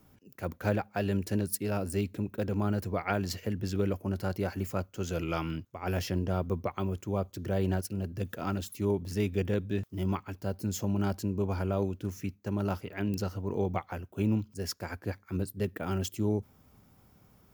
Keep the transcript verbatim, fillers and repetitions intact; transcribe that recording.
ካብ ካልእ ዓለም ተነፂላ ዘይክም ቀደማነት በዓል ዝሕል ብዝበለ ኩነታት ያሕሊፋቶ ዘላ በዓል ኣሸንዳ በብዓመቱ ኣብ ትግራይ ናጽነት ደቂ ኣንስትዮ ብዘይ ገደብ ንመዓልታትን ሰሙናትን ብባህላዊ ትውፊት ተመላኺዐን ዘኽብርኦ በዓል ኮይኑ ዘስካዕክዕ ዓመፅ ደቂ ኣንስትዮ